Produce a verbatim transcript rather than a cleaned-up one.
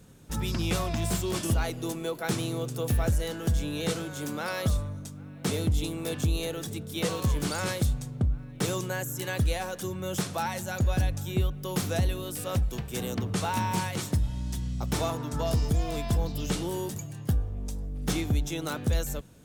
Opinião de surdo, sai do meu caminho, eu tô fazendo dinheiro demais. Meu din, meu dinheiro te quero demais. Eu nasci na guerra dos meus pais, agora que eu tô velho eu só tô querendo paz. Acordo, bolo um e conto os lucros, dividindo a peça.